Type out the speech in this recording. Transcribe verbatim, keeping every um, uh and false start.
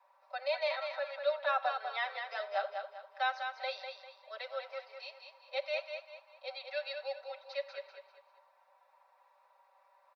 ko nene am fami dow tabal ñamirgal ngal kasu nayi o regondirdi ɗi ete edi jogi gobbuji cettuɗi